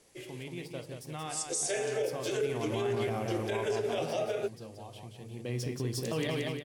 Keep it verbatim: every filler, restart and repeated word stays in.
Social media stuff, it's not, I saw a video online about uh, Washington. He basically said, oh yeah, yeah, yeah.